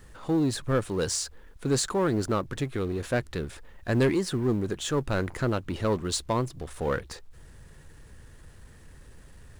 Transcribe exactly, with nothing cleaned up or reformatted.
wholly superfluous, for the scoring is not particularly effective, and there is a rumor that Chopin cannot be held responsible for it.